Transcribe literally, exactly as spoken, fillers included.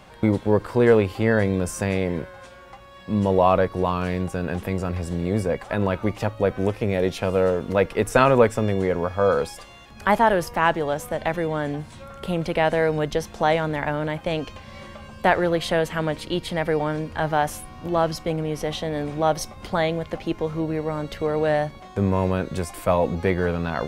We were clearly hearing the same melodic lines and, and things on his music, and like we kept like looking at each other, like it sounded like something we had rehearsed. I thought it was fabulous that everyone came together and would just play on their own. I think that really shows how much each and every one of us loves being a musician and loves playing with the people who we were on tour with. The moment just felt bigger than that